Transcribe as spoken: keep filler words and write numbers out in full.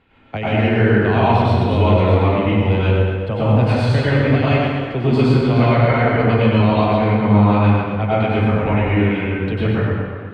I hear the office as well, there's a lot of people that don't necessarily like to listen to talk about it, but they know a lot of going on and have a different point of view and different